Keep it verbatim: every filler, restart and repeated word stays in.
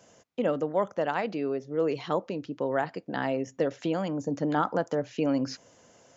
you know, the work that I do is really helping people recognize their feelings and to not let their feelings